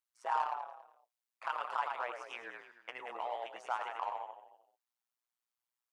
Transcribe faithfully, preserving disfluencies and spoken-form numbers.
Sal, kind of a tight race here, and it will all be decided all.